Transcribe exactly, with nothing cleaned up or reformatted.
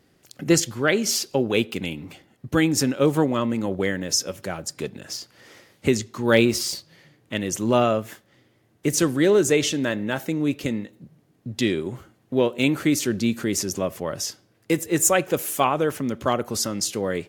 This grace awakening brings an overwhelming awareness of God's goodness, his grace and his love. It's a realization that nothing we can do will increase or decrease his love for us. It's it's like the father from the prodigal son story